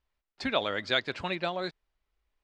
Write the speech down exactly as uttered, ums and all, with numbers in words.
two dollar Exacta, twenty dollars.